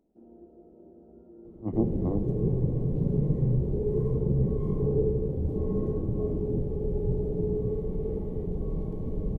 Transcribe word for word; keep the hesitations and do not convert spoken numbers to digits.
Mmh mh. Mmh.